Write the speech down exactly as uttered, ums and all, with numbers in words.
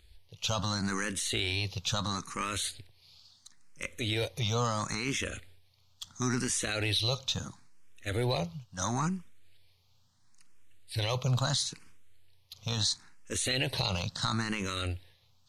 the trouble in the Red Sea, the trouble across Euro-Asia. Who do the Saudis look to? Everyone? No one? It's an open question. Here's Hussein Haqqani commenting on